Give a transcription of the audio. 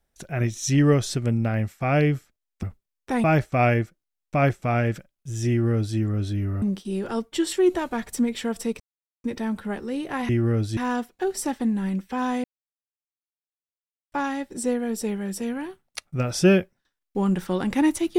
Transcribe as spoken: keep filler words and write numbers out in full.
and it's zero seven nine five five five five five zero zero zero. Thank you. I'll just read that back to make sure I've taken it down correctly. I zero, zero. have oh seven nine five five zero zero zero. That's it. Wonderful. And can I take your